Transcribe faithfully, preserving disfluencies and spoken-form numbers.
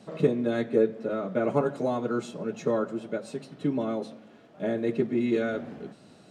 Can uh, get uh, about one hundred kilometers on a charge, which is about sixty-two miles, and they can be uh,